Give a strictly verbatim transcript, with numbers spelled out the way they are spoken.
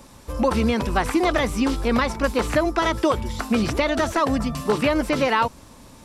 Movimento Vacina Brasil é mais proteção para todos. Ministério da Saúde, Governo Federal.